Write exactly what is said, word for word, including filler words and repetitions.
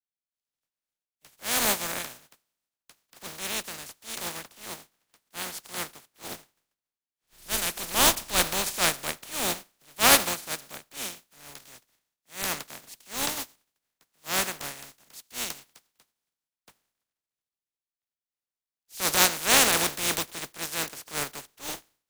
put three times p over q times square root of two. Then I could multiply both sides by q, divide both sides by p, and I would get m times q divided by m times p. So that then I would be able to represent the square root of two